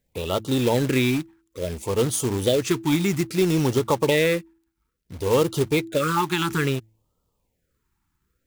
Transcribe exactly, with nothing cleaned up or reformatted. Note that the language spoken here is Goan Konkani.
हॉटेलांतली लॉन्ड्री कॉन्फरन्स सुरू जावचे पयलीं दितली न्ही म्हजे कपडे. दर खेपे कळाव केला तांणी.